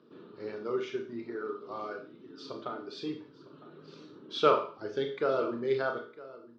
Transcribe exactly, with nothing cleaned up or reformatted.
and those should be here uh, sometime this evening. So I think uh, we may have a